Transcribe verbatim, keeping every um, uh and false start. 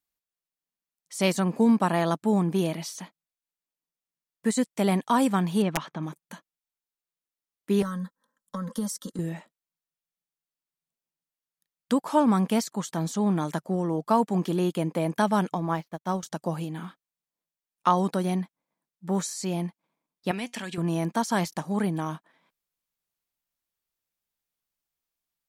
Seison kumpareilla puun vieressä. Pysyttelen aivan hievahtamatta. Pian on keskiyö. Tukholman keskustan suunnalta kuuluu kaupunkiliikenteen tavanomaista taustakohinaa. Autojen, bussien ja metrojunien tasaista hurinaa,